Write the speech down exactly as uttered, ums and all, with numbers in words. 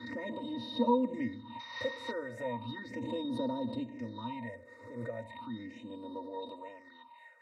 right? But you showed me pictures and here's the things that I take delight in, in God's creation and in the world around me.